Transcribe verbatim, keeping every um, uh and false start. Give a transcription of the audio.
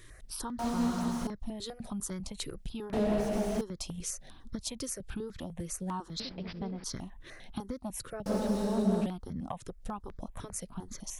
Sometimes the Persian consented to appear in her festivities, but she disapproved of this lavish expenditure, and did not scruple to warn Noureddin of the probable consequences.